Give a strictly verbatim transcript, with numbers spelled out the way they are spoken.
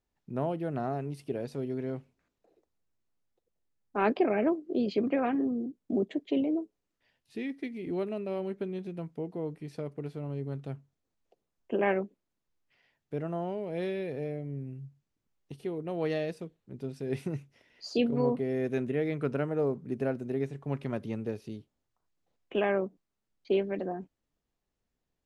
No, yo nada, ni siquiera eso, yo creo. Ah, qué raro. Y siempre van muchos chilenos. Sí, es que que igual no andaba muy pendiente tampoco, quizás por eso no me di cuenta. Claro. Pero no, eh, em, es que no voy a eso, entonces Sí, como pues, que tendría que encontrármelo, literal, tendría que ser como el que me atiende así. claro. Sí, es verdad.